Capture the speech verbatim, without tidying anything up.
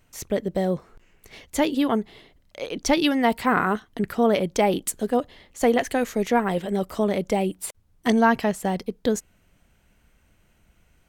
split the bill. Take you on, take you in their car and call it a date. They'll go, say, let's go for a drive, and they'll call it a date. And like I said, it does